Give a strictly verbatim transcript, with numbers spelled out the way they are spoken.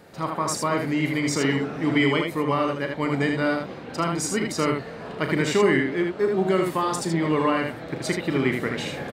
half past five in the evening, so you, you'll be awake for a while at that point, and then uh, time to sleep. So I can assure you, it, it will go fast and you'll arrive particularly fresh.